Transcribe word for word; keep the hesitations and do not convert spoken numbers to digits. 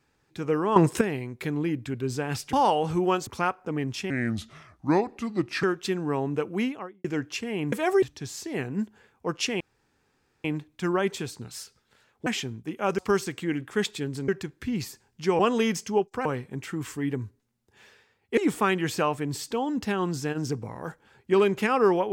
to the wrong thing can lead to disaster. Paul, who once clapped them in chains, wrote to the church in Rome that we are either chained to sin or chained to righteousness. The other persecuted Christians and to peace, joy. One leads to oppression and true freedom. If you find yourself in Stone Town, Zanzibar, you'll encounter what